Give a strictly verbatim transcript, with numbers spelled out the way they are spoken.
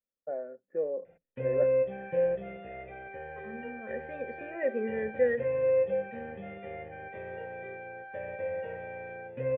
呃，就没了。哦，是是因为平时就是。